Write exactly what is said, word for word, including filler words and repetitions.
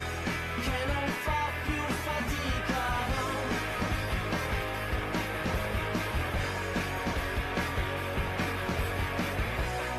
que non fa più fatica, no.